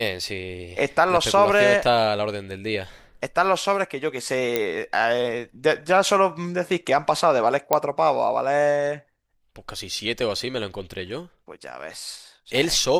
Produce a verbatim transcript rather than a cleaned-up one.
Eh, sí, Están la los especulación sobres. está a la orden del día. Están los sobres que yo que sé. eh, ya, ya solo decir que han pasado de valer cuatro pavos a valer. Pues casi siete o así me lo encontré yo. Pues ya ves. O El sea, sobre.